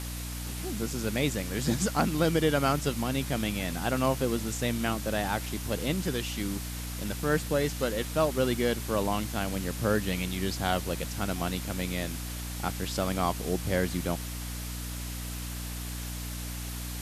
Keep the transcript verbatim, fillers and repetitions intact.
This is amazing. There's just unlimited amounts of money coming in. I don't know if it was the same amount that I actually put into the shoe in the first place, but it felt really good for a long time when you're purging and you just have like a ton of money coming in after selling off old pairs you don't